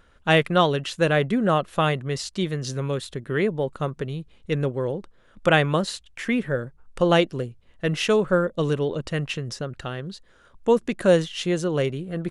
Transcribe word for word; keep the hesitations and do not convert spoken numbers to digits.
I acknowledge that I do not find Miss Stevens the most agreeable company in the world, but I must treat her politely and show her a little attention sometimes, both because she is a lady and